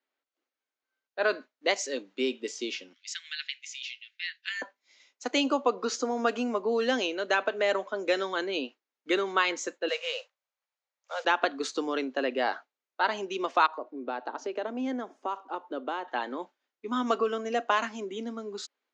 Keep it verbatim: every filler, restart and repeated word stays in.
Pero that's a big decision. Isang malaking decision yun. At sa tingin ko, pag gusto mong maging magulang eh, no, dapat meron kang ganung ano eh, ganung mindset talaga eh. No, dapat gusto mo rin talaga. Para hindi ma-fuck up yung bata. Kasi karamihan ng fuck up na bata, no, yung mga magulang nila parang hindi naman gusto